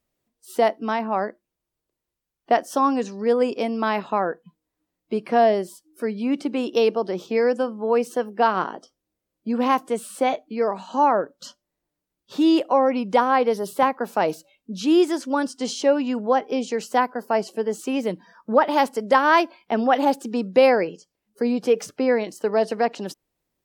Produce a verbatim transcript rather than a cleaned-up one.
set my heart. That song is really in my heart because for you to be able to hear the voice of God, you have to set your heart. He already died as a sacrifice. Jesus wants to show you what is your sacrifice for the season. What has to die and what has to be buried for you to experience the resurrection of